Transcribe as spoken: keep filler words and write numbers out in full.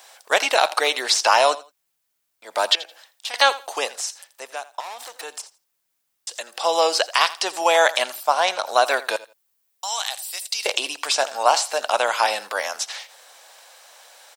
Ready to upgrade your style, your budget? Check out Quince. They've got all the goods and polos, activewear, and fine leather goods, all at fifty to eighty percent less than other high-end brands.